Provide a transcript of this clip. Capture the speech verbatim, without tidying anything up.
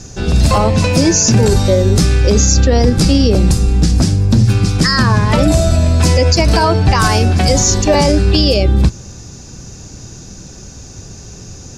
of this hotel is twelve p m and the checkout time is twelve p m